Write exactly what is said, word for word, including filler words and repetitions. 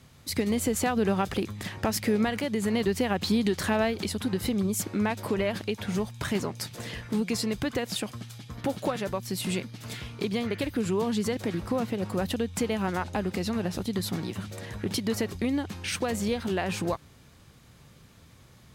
que nécessaire de le rappeler, parce que malgré des années de thérapie, de travail et surtout de féminisme, ma colère est toujours présente. Vous vous questionnez peut-être sur pourquoi j'aborde ce sujet. Eh bien, il y a quelques jours, Gisèle Pelicot a fait la couverture de Télérama à l'occasion de la sortie de son livre. Le titre de cette une, « Choisir la joie ».